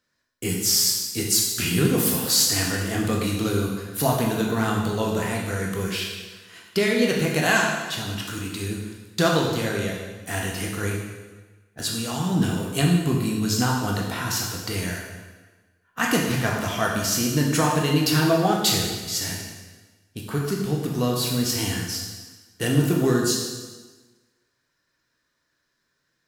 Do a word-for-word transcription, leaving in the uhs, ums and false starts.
It's it's beautiful, stammered M. Boogie Blue, flopping to the ground below the hackberry bush. Dare you to pick it up, challenged Goody Doo. Double dare you, added Hickory. As we all know, M. Boogie was not one to pass up a dare. I can pick up the harpy seed and then drop it any time I want to, he said. He quickly pulled the gloves from his hands. Then with the words,